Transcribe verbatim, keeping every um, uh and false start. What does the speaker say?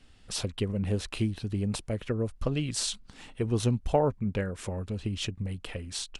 had given his key to the Inspector of Police. It was important, therefore, that he should make haste.